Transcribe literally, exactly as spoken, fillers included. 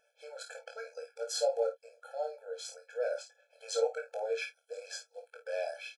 He was completely but somewhat incongruously dressed, and his open boyish face looked abashed.